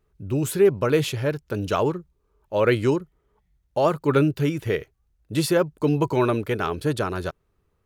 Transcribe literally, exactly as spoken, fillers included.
دوسرے بڑے شہر تنجاور، اورئیور اور کڈنتھئی تھے جسے اب کمبکونم کے نام سے جانا جاتا ہے۔